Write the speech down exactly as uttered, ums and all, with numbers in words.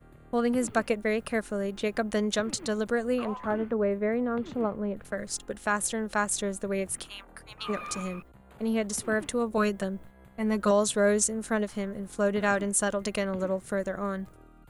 Holding his bucket very carefully, Jacob then jumped deliberately and trotted away very nonchalantly at first, but faster and faster as the waves came creaming up to him, and he had to swerve to avoid them, and the gulls rose in front of him and floated out and settled again a little further on.